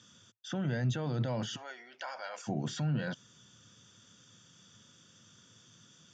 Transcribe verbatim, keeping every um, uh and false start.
松原交流道是位于大阪府松原